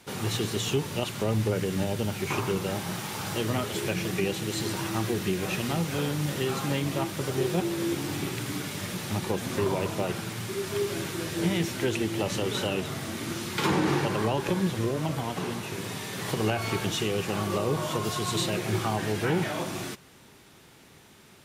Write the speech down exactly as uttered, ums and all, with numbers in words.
This is the soup. That's brown bread in there. I don't know if you should do that. They run out of special beer, so this is the Havel beer, which now um, is named after the river. And of course, the free Wi-Fi. It's Drizzly Plus outside. But the welcome's warm and hearty and cheery. To the left, you can see I was running low, so this is the second Havel brew.